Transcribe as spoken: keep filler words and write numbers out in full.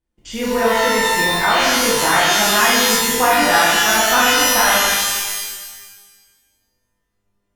O objetivo é oferecer audiovisuais e análises de qualidade para facilitar